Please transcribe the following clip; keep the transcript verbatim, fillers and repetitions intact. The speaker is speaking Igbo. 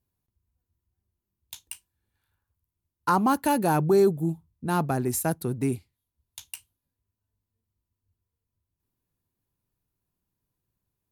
Amaka ga-agba egwu n'abalị Satọde.